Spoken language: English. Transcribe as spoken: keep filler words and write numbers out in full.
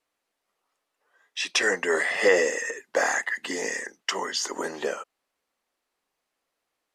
She turned her head back again towards the window.